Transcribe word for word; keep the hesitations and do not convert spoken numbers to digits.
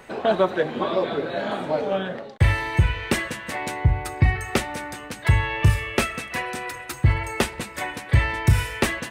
Parfait. Ouais.